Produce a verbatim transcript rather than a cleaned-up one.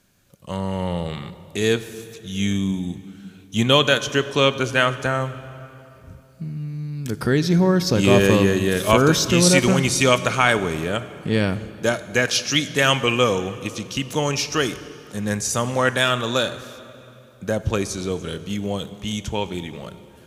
Um, if you, you know that strip club that's downtown? Mm, the Crazy Horse, like yeah, off of yeah, yeah. First off the, you see the one you see off the highway, yeah. Yeah. That that street down below. If you keep going straight, and then somewhere down the left, that place is over there. B one, B twelve eighty-one.